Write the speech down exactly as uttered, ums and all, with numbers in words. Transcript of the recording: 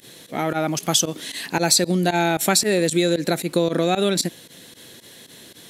Ahora damos paso a la segunda fase de desvío del tráfico rodado. En el